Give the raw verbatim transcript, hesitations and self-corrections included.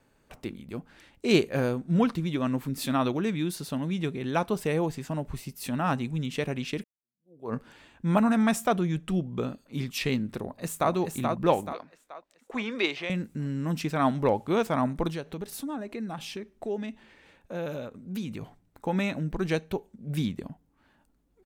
video e eh, molti video che hanno funzionato con le views sono video che lato S E O si sono posizionati, quindi c'era ricerca su Google, ma non è mai stato YouTube il centro, è stato è il stato, blog. È stato, è stato, è stato. Qui invece non ci sarà un blog, sarà un progetto personale che nasce come eh, video, come un progetto video.